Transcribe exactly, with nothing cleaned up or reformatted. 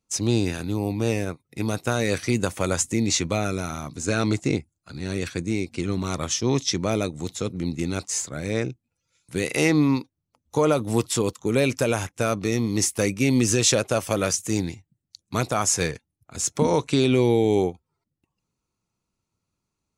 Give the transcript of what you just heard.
עצמי, אני אומר, אם אתה היחיד הפלסטיני שבא לה, וזה אמיתי, אני היחידי כאילו מהרשות שבא לקבוצות במדינת ישראל, והם כל הקבוצות, כולל את הלהט"בים, מסתייגים מזה שאתה פלסטיני. מה תעשה? אז פה כאילו,